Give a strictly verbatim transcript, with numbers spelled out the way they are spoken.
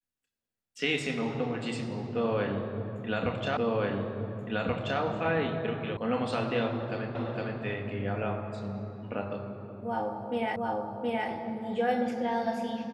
Sí, sí, me gustó muchísimo. Me gustó el, el arroz chaufa, el, el arroz chaufa y creo que lo, con lomo salteado justamente, justamente que hablábamos hace un, un rato. Wow, mira, ni yo he mezclado así